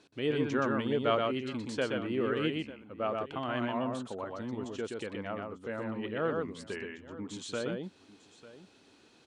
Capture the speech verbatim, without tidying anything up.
Made in Germany about eighteen seventy or eighty, about the time arms collecting was just getting out of the family heirloom stage, wouldn't you say?